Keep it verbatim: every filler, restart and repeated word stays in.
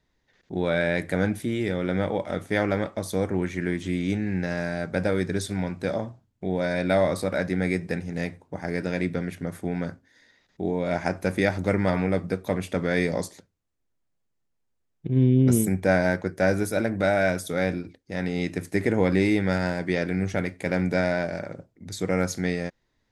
وكمان في علماء في علماء آثار وجيولوجيين آه، بدأوا يدرسوا المنطقة ولقوا آثار قديمة جدا هناك وحاجات غريبة مش مفهومة، وحتى في أحجار معمولة بدقة مش طبيعية أصلا. بس امم أنت كنت عايز أسألك بقى سؤال، يعني تفتكر هو ليه ما بيعلنوش عن الكلام ده بصورة رسمية؟